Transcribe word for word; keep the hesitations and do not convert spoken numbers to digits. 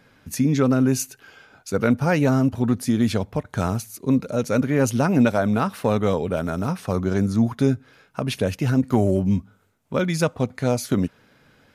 Medizinjournalist. Seit ein paar Jahren produziere ich auch Podcasts und als Andreas Lange nach einem Nachfolger oder einer Nachfolgerin suchte, habe ich gleich die Hand gehoben, weil dieser Podcast für mich